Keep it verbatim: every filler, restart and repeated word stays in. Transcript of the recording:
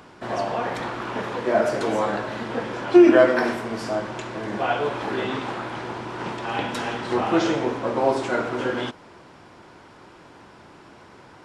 Yeah, it's like a water. Keep grabbing me from the side. five oh three, nine nine five. So we're pushing, our goal is to try to push it.